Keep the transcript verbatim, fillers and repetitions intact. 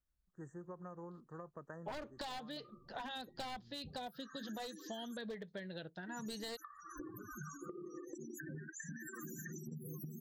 किसी को अपना रोल थोड़ा पता ही नहीं और काफी हाँ काफी काफी कुछ भाई फॉर्म पे भी डिपेंड करता है ना। अभी जैसे